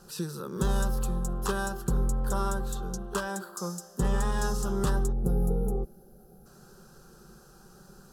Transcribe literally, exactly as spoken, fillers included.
Всі заметки, детка, как же легко, незаметно.